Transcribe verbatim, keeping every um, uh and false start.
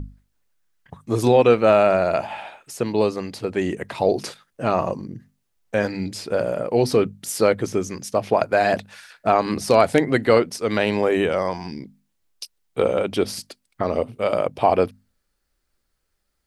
there's a lot of uh, symbolism to the occult, um, and uh, also circuses and stuff like that. Um, so I think the goats are mainly um, uh, just kind of uh, part of